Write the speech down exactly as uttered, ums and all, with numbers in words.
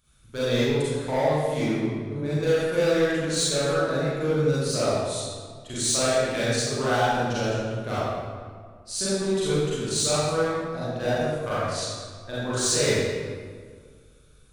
been able to call a few whom in their failure to discover any good in themselves, to cite against the wrath and judgment of God, simply took to the suffering and death of Christ and were saved